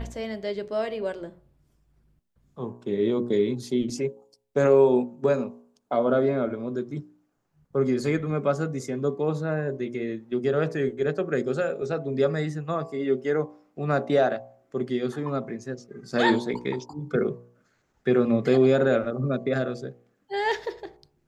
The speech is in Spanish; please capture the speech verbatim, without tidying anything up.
Está bien, entonces yo puedo averiguarla. Ok, ok, sí, sí. Pero bueno, ahora bien, hablemos de ti. Porque yo sé que tú me pasas diciendo cosas de que yo quiero esto, yo quiero esto, pero hay cosas, o sea, tú un día me dices, no, es que yo quiero una tiara, porque yo soy una princesa. O sea, yo sé que sí, pero, pero no te voy a regalar una tiara, o sea.